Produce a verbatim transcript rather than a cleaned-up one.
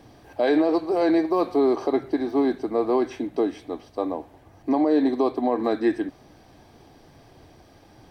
А анекдот характеризует иногда очень точно обстановку. Но мои анекдоты можно детям.